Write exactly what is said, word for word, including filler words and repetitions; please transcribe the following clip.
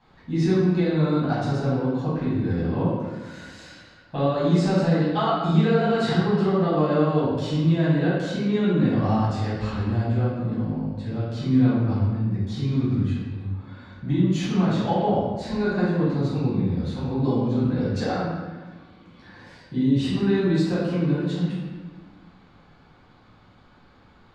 이 세 분께는 아차상으로 커피 드려요. 어, 이사사일, 아, 일하다가 잘못 들었나봐요. 김이 아니라 김이었네요. 아, 제 발음이 안 좋았군요. 제가 김이라고 발음했는데 김으로 들으셨군요. 민춤하시, 어머, 생각하지 못한 성공이네요. 성공 너무 좋네요. 짠! 이 힘을 내요 미스터 킹들은 참